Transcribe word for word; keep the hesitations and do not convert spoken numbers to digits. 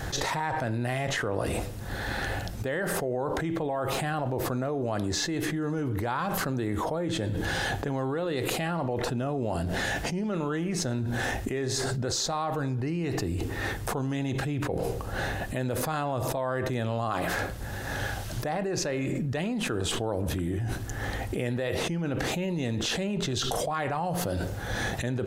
just happen naturally. Therefore, people are accountable for no one. You see, if you remove God from the equation, then we're really accountable to no one. Human reason is the sovereign deity for many people and the final authority in life. That is a dangerous worldview in that human opinion changes quite often, and the